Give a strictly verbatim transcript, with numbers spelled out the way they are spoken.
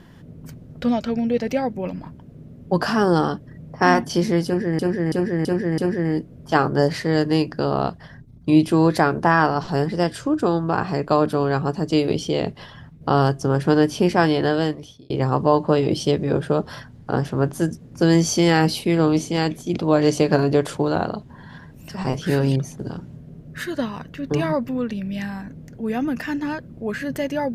头脑特工队的第二部了吗？我看了，它其实就是就是就是就是就是讲的是那个女主长大了，好像是在初中吧还是高中，然后她就有一些呃怎么说呢青少年的问题，然后包括有一些比如说呃什么自自尊心啊、虚荣心啊、嫉妒啊这些可能就出来了，就还挺有意思的。是的，就第二部里面，嗯、我原本看他，我是在第二部。